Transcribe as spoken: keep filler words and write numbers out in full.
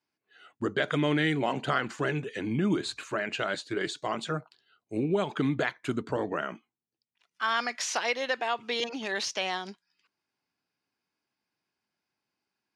Rebecca Monet, longtime friend and newest Franchise Today sponsor, welcome back to the program. I'm excited about being here, Stan.